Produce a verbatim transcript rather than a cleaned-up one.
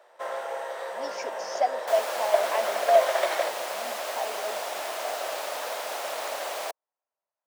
We should celebrate our anniversary.